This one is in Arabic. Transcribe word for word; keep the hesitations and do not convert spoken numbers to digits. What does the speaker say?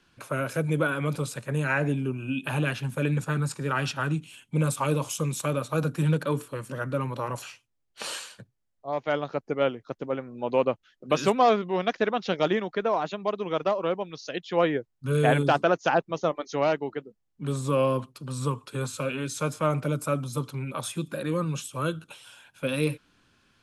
فاخدني بقى اماكن سكنيه عادي اللي الاهالي عايشين فيها، لان فيها ناس كتير عايشه عادي، منها صعايده، خصوصا الصعايده، صعايده كتير هناك قوي في في الغردقه لو ما تعرفش. اه فعلا خدت بالي خدت بالي من الموضوع ده. بس هم هناك تقريبا شغالين وكده، وعشان برضو الغردقه قريبه من الصعيد شويه، يعني بتاع ب- ثلاث ساعات مثلا من سوهاج وكده. بالظبط بالظبط، هي الص- الصعيد فعلا ثلاث ساعات بالظبط من اسيوط تقريبا، مش سوهاج. فايه